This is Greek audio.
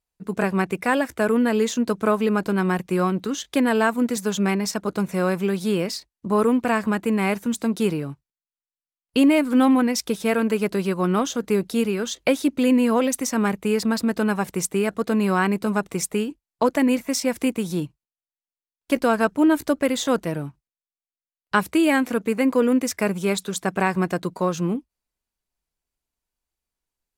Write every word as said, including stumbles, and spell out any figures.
που πραγματικά λαχταρούν να λύσουν το πρόβλημα των αμαρτιών τους και να λάβουν τις δοσμένες από τον Θεό ευλογίες, μπορούν πράγματι να έρθουν στον Κύριο. Είναι ευγνώμονες και χαίρονται για το γεγονός ότι ο Κύριος έχει πλύνει όλες τις αμαρτίες μας με τον να βαπτιστεί από τον Ιωάννη τον Βαπτιστή, όταν ήρθε σε αυτή τη γη. Και το αγαπούν αυτό περισσότερο. Αυτοί οι άνθρωποι δεν κολλούν τις καρδιές τους στα πράγματα του κόσμου.